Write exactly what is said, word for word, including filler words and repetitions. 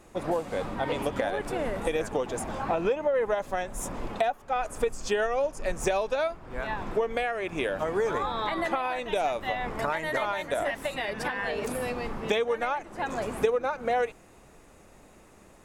It's worth it. I mean, it's look gorgeous. at it. It is gorgeous. A literary reference, F. Scott Fitzgerald and Zelda yeah. were married here. Oh, really? Aww. And then kind they of. Kind of. Kind of. They were not. They were not married.